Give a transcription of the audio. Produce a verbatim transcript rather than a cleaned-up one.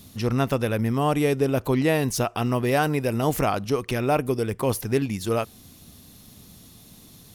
Giornata della memoria e dell'accoglienza a nove anni dal naufragio che a largo delle coste dell'isola